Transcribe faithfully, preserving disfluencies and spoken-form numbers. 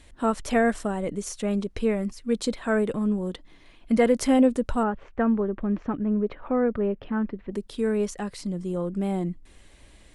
Half terrified at this strange appearance, Richard hurried onward, and at a turn of the path stumbled upon something which horribly accounted for the curious action of the old man.